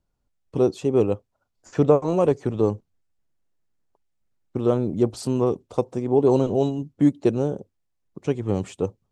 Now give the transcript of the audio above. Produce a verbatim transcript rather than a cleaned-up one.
Pra- şey böyle. Kürdan var ya, kürdan. Kürdanın yapısında tatlı gibi oluyor. Onun, onun büyüklerini uçak yapıyorum işte.